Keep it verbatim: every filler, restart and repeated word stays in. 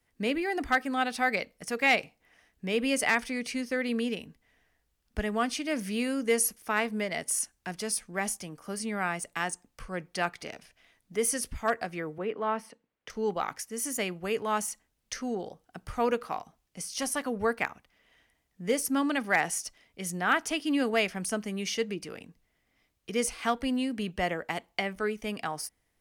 Maybe you're in the parking lot of Target. It's okay. Maybe it's after your two thirty meeting. But I want you to view this five minutes of just resting, closing your eyes as productive. This is part of your weight loss toolbox. This is a weight loss tool, a protocol. It's just like a workout. This moment of rest is not taking you away from something you should be doing. It is helping you be better at everything else.